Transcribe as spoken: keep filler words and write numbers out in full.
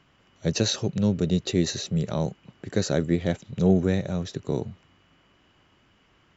I just hope nobody chases me out because I will have nowhere else to go